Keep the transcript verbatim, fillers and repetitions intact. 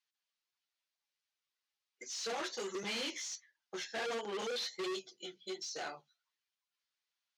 It sort of makes a fellow lose faith in himself.